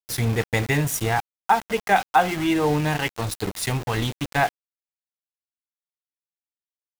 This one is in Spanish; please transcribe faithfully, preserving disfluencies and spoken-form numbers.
su independencia, África ha vivido una reconstrucción política